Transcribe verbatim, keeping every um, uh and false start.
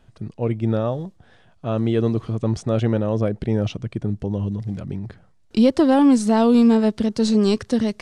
ten originál a my jednoducho sa tam snažíme naozaj prinášať taký ten plnohodnotný dubbing. Je to veľmi zaujímavé, pretože niektoré